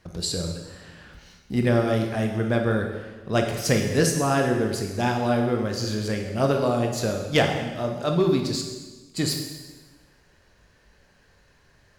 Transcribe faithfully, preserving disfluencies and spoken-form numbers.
episode. You know, I, I remember like saying this line, or remember saying that line, I remember my sister saying another line. So yeah, a, a movie just just